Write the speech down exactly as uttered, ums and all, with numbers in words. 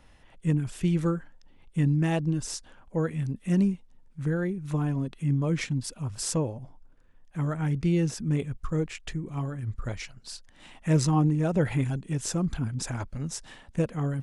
in a fever, in madness, or in any very violent emotions of soul, our ideas may approach to our impressions, as on the other hand it sometimes happens that our